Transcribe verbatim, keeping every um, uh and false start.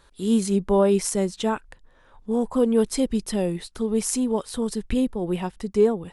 "Easy, boy," says Jack. "Walk on your tippy toes till we see what sort of people we have to deal with."